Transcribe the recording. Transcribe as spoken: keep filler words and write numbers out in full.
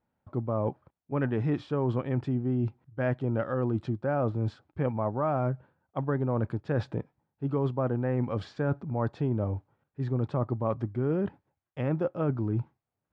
about one of the hit shows on M T V back in the early two thousands, Pimp My Ride, I'm bringing on a contestant. He goes by the name of Seth Martino. He's going to talk about the good and the ugly